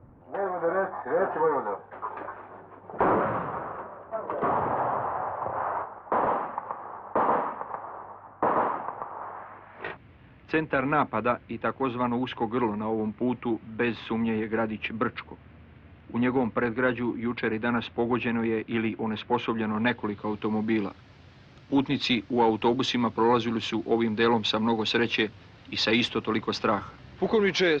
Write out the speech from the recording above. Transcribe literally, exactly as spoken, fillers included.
Reci, reci Vojvodo. Centar napada i takozvano usko grlo na ovom putu bez sumnje je gradić Brčko. U njegovom predgrađu jučer i danas pogođeno je ili onesposobljeno nekoliko automobila. Putnici u autobusima prolazili su ovim delom sa mnogo sreće i sa isto toliko straha. Pukovniče,